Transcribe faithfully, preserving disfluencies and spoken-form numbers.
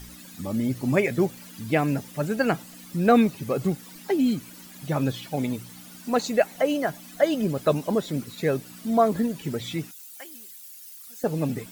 ꯃꯃꯤ ꯀꯨꯝꯍꯩ ꯑꯗꯨ ꯌꯥꯝꯅ ꯐꯖꯗꯅ ꯅꯝꯈꯤꯕ ꯑꯗꯨ ꯑꯩ ꯌꯥꯝꯅ ꯁꯥꯎꯅꯤꯡꯉꯤ꯫ ꯃꯁꯤꯗ ꯑꯩꯅ ꯑꯩꯒꯤ ꯃꯇꯝ ꯑꯃꯁꯨꯡ ꯁꯦꯜ ꯃꯥꯡꯍꯟꯈꯤꯕꯁꯤ ꯑꯩ ꯊꯥꯖꯕ ꯉꯝꯗꯦ꯫